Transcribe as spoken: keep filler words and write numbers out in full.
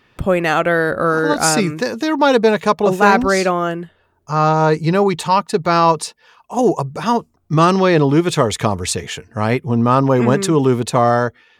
point out or, or let's um, see. Th- there might have been a couple of elaborate things. on. Uh, you know, we talked about oh about Manwe and Iluvatar's conversation, right? When Manwe mm-hmm. went to Iluvatar